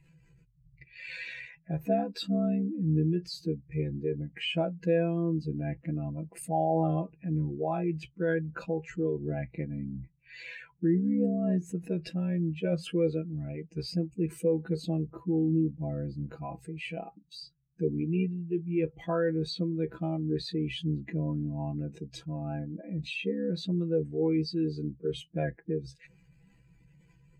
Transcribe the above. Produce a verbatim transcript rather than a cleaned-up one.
At that time, in the midst of pandemic shutdowns and economic fallout and a widespread cultural reckoning, we realized that the time just wasn't right to simply focus on cool new bars and coffee shops, that we needed to be a part of some of the conversations going on at the time and share some of the voices and perspectives